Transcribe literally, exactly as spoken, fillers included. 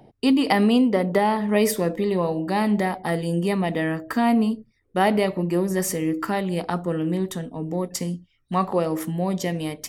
Idi Amin Dada, rais wa pili wa Uganda, aliingia madarakani baada ya kugeuza serikali ya Apollo Milton Obote mwaka wa elfu moja mia tisa